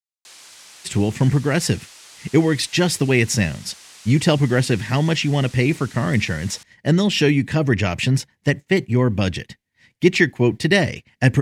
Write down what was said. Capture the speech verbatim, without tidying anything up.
Tool from Progressive. It works just the way it sounds. You tell Progressive how much you want to pay for car insurance, and they'll show you coverage options that fit your budget. Get your quote today at